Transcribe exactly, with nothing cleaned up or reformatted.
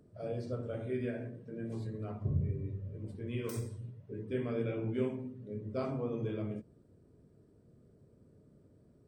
a esta tragedia que tenemos en Napo. Eh, hemos tenido el tema del aluvión en Tambo, donde la